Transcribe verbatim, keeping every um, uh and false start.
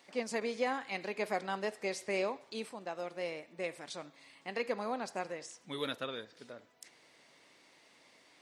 Aquí en Sevilla, Enrique Fernández, que es C E O y fundador de, de Eferson. Enrique, muy buenas tardes. Muy buenas tardes, ¿qué tal?